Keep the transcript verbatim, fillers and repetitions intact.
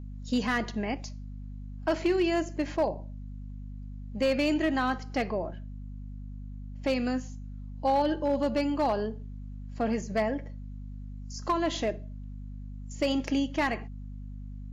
he had met a few years before. Devendranath Tagore, famous all over Bengal for his wealth, scholarship, saintly character.